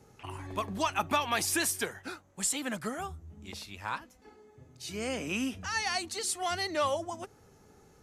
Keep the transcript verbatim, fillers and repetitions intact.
But what about my sister? We're saving a girl? Is she hot? Jay? I, I just want to know what... what